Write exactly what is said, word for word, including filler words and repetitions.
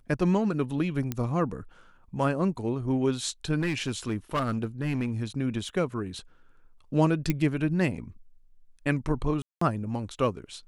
At the moment of leaving the harbor, my uncle, who was tenaciously fond of naming his new discoveries, wanted to give it a name, and proposed mine amongst others.